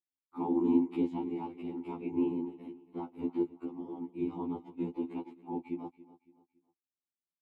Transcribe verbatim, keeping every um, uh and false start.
Kauniin kesän jälkeen kävi niin, että ötökkämaan ihanat ötökät kokivat.